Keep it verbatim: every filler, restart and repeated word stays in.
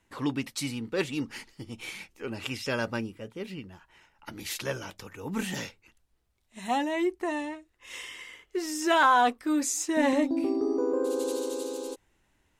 chlubit cizím peřím. To nachystala paní Kateřina a myslela to dobře. Helejte, zákusek.